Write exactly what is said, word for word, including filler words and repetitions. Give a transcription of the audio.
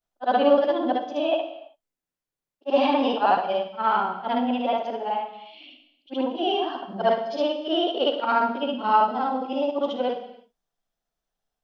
कभी होता है ना बच्चे कह नहीं पाते, हाँ, मन में क्या चल रहा है, क्योंकि बच्चे की एक आंतरिक भावना होती है, कुछ